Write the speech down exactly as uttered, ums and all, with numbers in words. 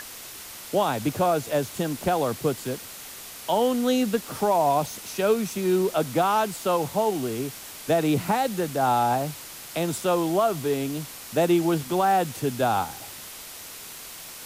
Why? Because, as Tim Keller puts it, only the cross shows you a God so holy that he had to die, and so loving that he was glad to die.